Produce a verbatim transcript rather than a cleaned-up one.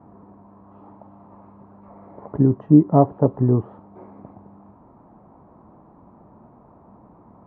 включи авто плюс